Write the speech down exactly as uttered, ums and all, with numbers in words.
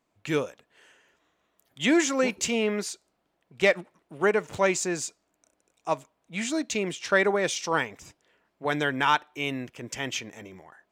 good. Usually teams get rid of places of, usually teams trade away a strength when they're not in contention anymore.